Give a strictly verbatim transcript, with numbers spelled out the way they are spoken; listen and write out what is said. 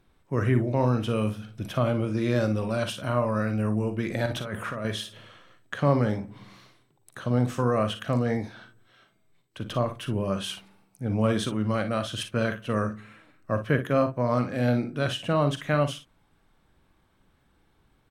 where he warns of the time of the end, the last hour, and there will be Antichrist coming, coming for us, coming to talk to us in ways that we might not suspect or, or pick up on. And that's John's counsel.